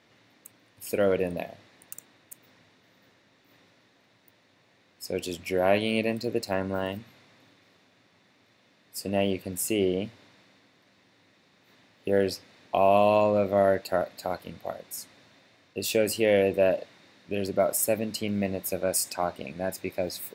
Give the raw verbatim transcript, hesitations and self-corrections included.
throw it in there. So just dragging it into the timeline. So now you can see here's all of our talking parts. It shows here that there's about seventeen minutes of us talking. That's because